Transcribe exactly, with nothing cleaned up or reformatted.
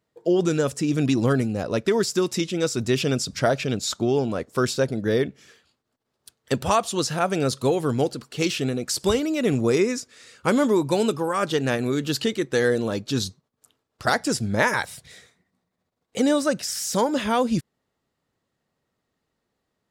old enough to even be learning that. Like, they were still teaching us addition and subtraction in school in like first, second grade. And Pops was having us go over multiplication and explaining it in ways. I remember we would go in the garage at night and we would just kick it there and like just practice math. And it was like somehow he